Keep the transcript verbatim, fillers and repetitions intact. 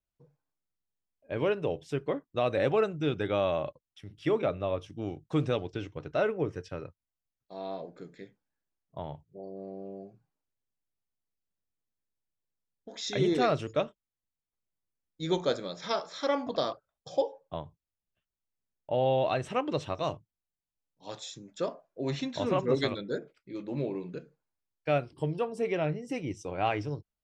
에버랜드 없을걸? 나 근데 에버랜드 내가 지금 기억이 안 나가지고 그건 대답 못 해줄 것 같아. 다른 걸로 대체하자. 아, 오케이, 오케이. 어. 어, 아, 힌트 혹시 하나 줄까? 이것까지만. 사, 사람보다 커? 어. 어, 아니 사람보다 작아. 아, 진짜? 어, 힌트 어, 좀 사람보다 작아. 줘야겠는데? 이거 너무 어려운데? 그러니까 검정색이랑 흰색이 있어. 야, 이 정도